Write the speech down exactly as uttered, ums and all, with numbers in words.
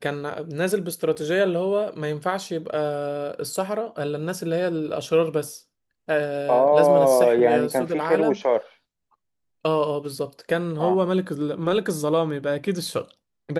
كان نازل باستراتيجية اللي هو ما ينفعش يبقى الصحراء الا الناس اللي هي الاشرار بس. آه لازم اه السحر يعني كان يسود في خير العالم. وشر. اه اه بالظبط، كان اه هو ملك ال- ملك الظلام، يبقى اكيد الشر.